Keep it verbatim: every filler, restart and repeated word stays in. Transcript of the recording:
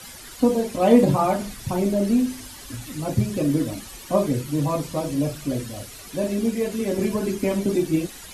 So they tried hard. Finally, nothing can be done. Okay, the horse was left like that. Then immediately everybody came to the king.